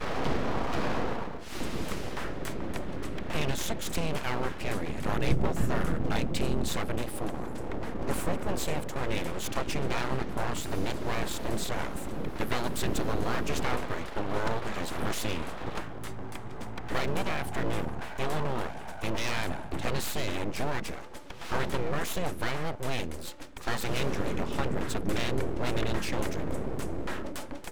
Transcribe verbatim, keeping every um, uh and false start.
In a sixteen-hour period on April third, nineteen seventy-four, the frequency of tornadoes touching down across the Midwest and South develops into the largest outbreak the world has ever seen. By mid-afternoon, Illinois, Indiana, Tennessee, and Georgia are at the mercy of violent winds, causing injury to hundreds of men, women, and children.